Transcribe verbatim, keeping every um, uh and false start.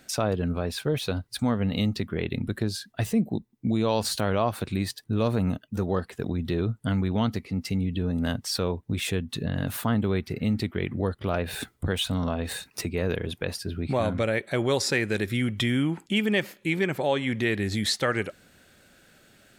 side and vice versa. It's more of an integrating, because I think we all start off at least loving the work that we do, and we want to continue doing that. So we should uh, find a way to integrate work life, personal life together as best as we can. Well, but I, I will say that if you do, even if even if all you did is you started